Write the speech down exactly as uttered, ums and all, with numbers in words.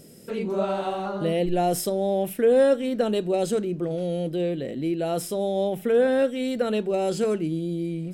Les, les lilas sont fleuris dans les bois jolis blondes, les lilas sont fleuris dans les bois jolis.